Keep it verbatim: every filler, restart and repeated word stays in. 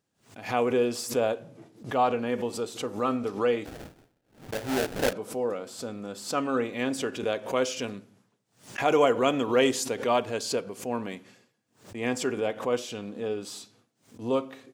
how it is that God enables us to run the race that He has set before us. And the summary answer to that question, how do I run the race that God has set before me? The answer to that question is, look